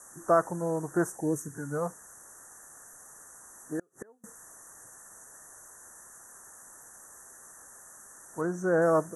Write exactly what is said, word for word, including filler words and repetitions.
um taco no, no pescoço, entendeu? Eu, eu... Pois é, ela...